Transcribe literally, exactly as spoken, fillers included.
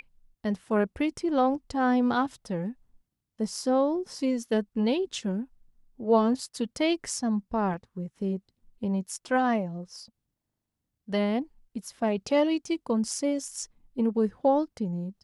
and for a pretty long time after, the soul sees that nature wants to take some part with it in its trials. Then its vitality consists in withholding it